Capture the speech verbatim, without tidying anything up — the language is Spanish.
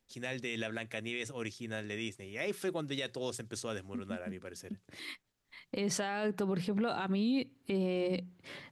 Final de la Blancanieves original de Disney. Y ahí fue cuando ya todo se empezó a desmoronar, a mi parecer. Exacto, por ejemplo, a mí, eh,